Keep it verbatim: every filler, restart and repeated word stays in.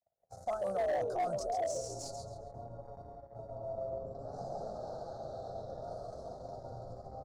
Final contest.